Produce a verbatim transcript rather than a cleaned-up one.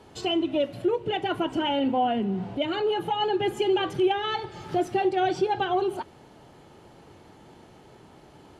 Ständige Flugblätter verteilen wollen. Wir haben hier vorne ein bisschen Material, das könnt ihr euch hier bei uns